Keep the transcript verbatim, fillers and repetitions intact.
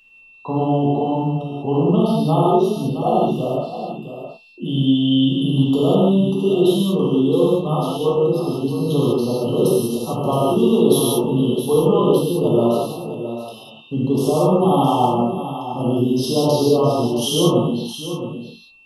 como con, con unas naves metálicas, y, y literalmente es uno de los videos más fuertes que existen sobre extraterrestres. A partir de eso, en el pueblo este de las empezaron a, a evidenciarse las erupciones.